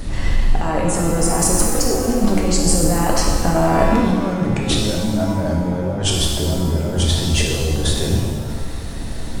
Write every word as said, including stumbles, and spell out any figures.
Uh, in some of those assets, what are the implications of that? Uh, no implications. I mean, I'm, I'm the largest, I'm the largest in shareholder still.